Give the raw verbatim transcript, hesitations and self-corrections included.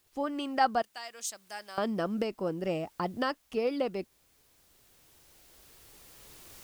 ಫೋನ್ನಿಂದ ಬರ್ತಾ ಇರೋ ಶಬ್ದನ ನಂಬ್ಬೇಕು ಅಂದ್ರೆ ಅದ್ನ ಕೇಳ್ಲೇಬೇಕು.